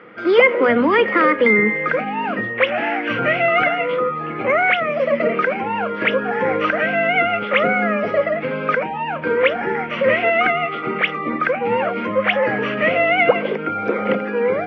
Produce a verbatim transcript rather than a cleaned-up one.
Here for more toppings.